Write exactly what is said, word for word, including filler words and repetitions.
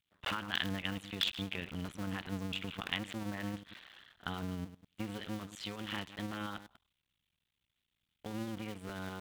Partner einen da ganz viel spiegelt und dass man halt in so einem Stufe eins Moment ähm, diese Emotion halt immer um diese